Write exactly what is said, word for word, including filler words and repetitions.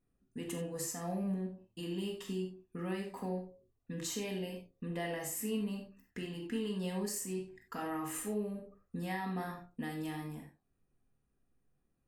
vitunguu saumu, iliki, roiko, mchele, mdalasini, pilipili nyeusi, karafuu, nyama na nyanya.